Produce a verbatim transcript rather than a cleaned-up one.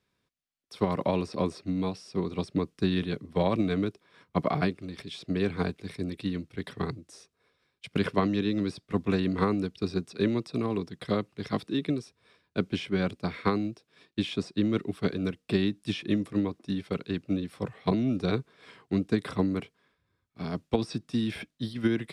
zwar alles als Masse oder als Materie wahrnehmen, aber eigentlich ist es mehrheitlich Energie und Frequenz. Sprich, wenn wir irgendwie ein Problem haben, ob das jetzt emotional oder körperlich, auf irgendeine Beschwerde haben, ist das immer auf einer energetisch-informativer Ebene vorhanden. Und da kann man äh, positiv einwirken